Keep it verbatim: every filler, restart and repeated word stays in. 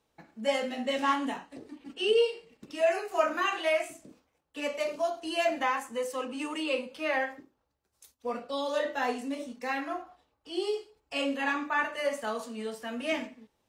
de, demanda. Y quiero informarles que tengo tiendas de Sol Beauty and Care por todo el país mexicano y en gran parte de Estados Unidos también.